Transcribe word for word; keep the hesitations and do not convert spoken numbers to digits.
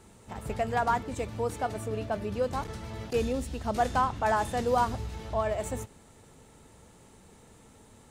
सिकंदराबाद की चेकपोस्ट का वसूली का वीडियो था। के न्यूज़ की खबर का बड़ा असर हुआ और एस एस